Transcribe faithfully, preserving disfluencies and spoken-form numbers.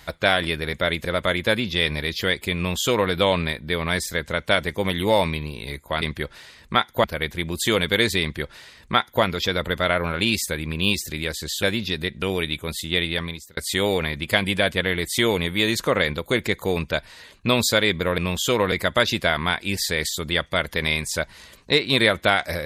battaglie delle pari, della parità di genere, cioè che non solo le donne devono essere trattate come gli uomini, eh, qua, esempio, ma quanto a retribuzione per esempio, ma quando c'è da preparare una lista di ministri, di assessori, di direttori, di consiglieri di amministrazione, di candidati alle elezioni e via discorrendo, quel che conta non sarebbero non solo le capacità ma il sesso di appartenenza. E in realtà eh,